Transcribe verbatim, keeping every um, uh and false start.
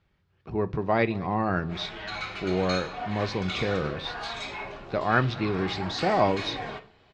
who are providing arms for Muslim terrorists. The arms dealers themselves